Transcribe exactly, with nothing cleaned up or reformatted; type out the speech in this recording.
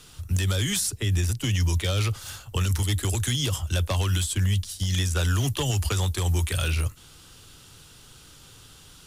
D'Emmaüs et des ateliers du bocage. On ne pouvait que recueillir la parole de celui qui les a longtemps représentés en bocage.